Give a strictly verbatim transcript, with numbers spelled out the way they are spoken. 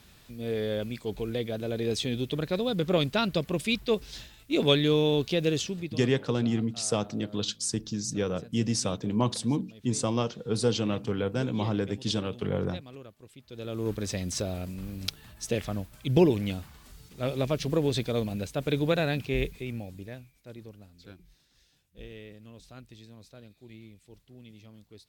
eh, amico collega dalla redazione di Tutto Mercato Web, però intanto approfitto, io voglio chiedere subito... Geriye kalan yirmi iki saatin yaklaşık sekiz ya da yedi saatini maksimum insanlar özel jeneratörlerden, mahalledeki jeneratörlerden. Allora approfitto della loro presenza. Stefano, il Bologna, la, la faccio proprio secca la domanda, sta per recuperare anche Immobile, eh? Sta ritornando. Sì. Eh, nonostante ci siano stati alcuni infortuni, diciamo, in questo